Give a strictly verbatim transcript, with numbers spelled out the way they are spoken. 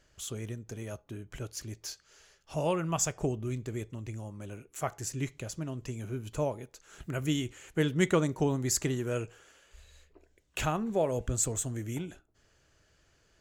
så är det inte det att du plötsligt har en massa kod och inte vet någonting om eller faktiskt lyckas med någonting överhuvudtaget. Men vi, väldigt mycket av den koden vi skriver kan vara open source som vi vill.